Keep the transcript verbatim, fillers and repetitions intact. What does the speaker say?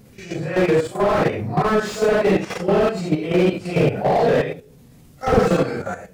Today is Friday, March second, twenty eighteen. All day. Have a good night.